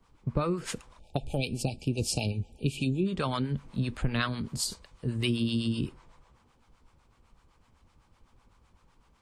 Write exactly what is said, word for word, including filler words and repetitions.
both operate exactly the same. If you read on, you pronounce the